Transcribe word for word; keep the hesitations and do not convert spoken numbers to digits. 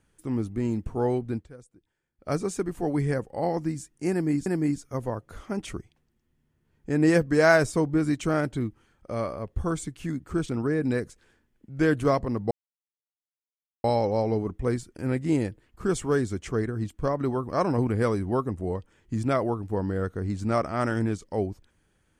system is being probed and tested. As I said before, we have all these enemies, enemies of our country. And the F B I is so busy trying to uh, persecute Christian rednecks, they're dropping the ball all over the place. And again, Chris Wray's a traitor. He's probably working. I don't know who the hell he's working for. He's not working for America. He's not honoring his oath.